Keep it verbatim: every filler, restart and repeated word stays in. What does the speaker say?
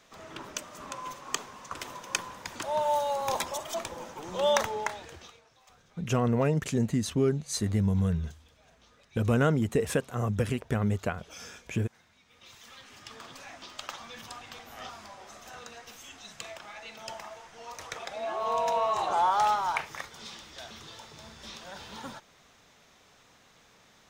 John Wayne et Clint Eastwood, c'est des momounes. Le bonhomme, il était fait en briques et en métal. Puis